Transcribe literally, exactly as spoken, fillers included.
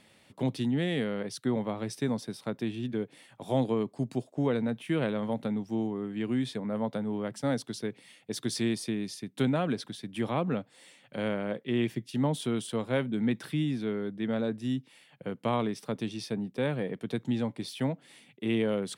continuer? Est-ce qu'on va rester dans cette stratégie de rendre coup pour coup à la nature? Elle invente un nouveau virus et on invente un nouveau vaccin. Est-ce que c'est, est-ce que c'est, c'est, c'est tenable? Est-ce que c'est durable? euh, Et effectivement, ce, ce rêve de maîtrise des maladies euh, par les stratégies sanitaires est, est peut-être mis en question. Et euh, ce